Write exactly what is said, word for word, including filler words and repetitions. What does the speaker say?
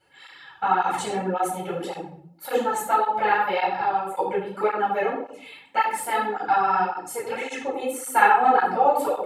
a v čem je mi vlastně dobře. Což nastalo právě v období koronaviru, tak jsem si trošičku víc sáhla na to, co